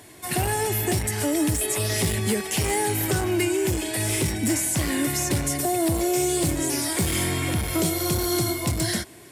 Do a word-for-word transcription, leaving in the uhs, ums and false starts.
Perfect host, your care for me deserves a toast.